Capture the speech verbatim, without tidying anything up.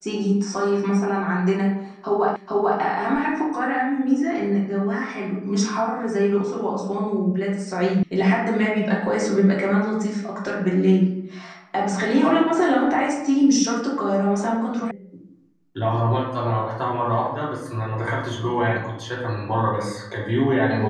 تيجي تصيف مثلا عندنا. هو هو اهم حاجه في القاهره، اهم ميزه ان جوها حلو، مش حر زي الاقصر واسوان وبلاد الصعيد، الى حد ما بيبقى كويس، وبيبقى كمان لطيف اكتر بالليل. آه، بس خليني اقول لك مثلا لو انت عايز تيجي مش شرط القاهره، مثلا ممكن تروح. الاهرامات انا رحتها مره واحده بس ما ما دخلتش جوه، يعني كنت شايفها من بره بس كفيو يعني.